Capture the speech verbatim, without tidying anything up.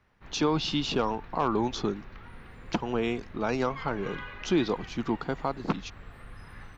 胶西乡二龙村成为南阳汉人最早居住开发的地区。